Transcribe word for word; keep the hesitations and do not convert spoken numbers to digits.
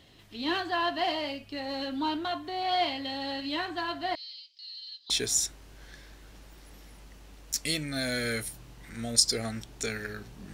Viens avec moi ma belle, viens avec. In uh, Monster Hunter